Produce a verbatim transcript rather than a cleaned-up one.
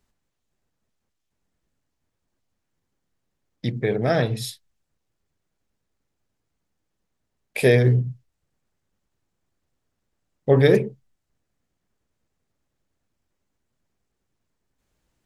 Hyper nice. ¿Qué? Ok.